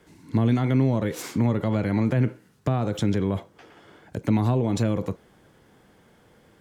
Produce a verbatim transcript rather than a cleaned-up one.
Mä olin aika nuori, nuori kaveri ja mä olin tehnyt päätöksen silloin, että mä haluan seurata